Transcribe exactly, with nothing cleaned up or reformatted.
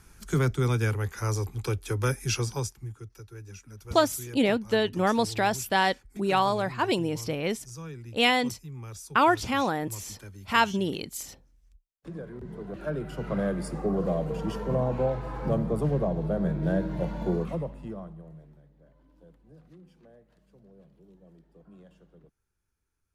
követően a gyermekházat mutatja be, és az azt működtető egyesület vezetője. Plus, you know, the normal stress that we all are having these days, and our talents have needs. Kiderült, hogy elég sokan elviszik óvodába és iskolába, de amikor az óvodába bemennek, akkor adaghiánnyal mennek be. Tehát nincs meg egy csomó olyan dolog, amit a mi esetleg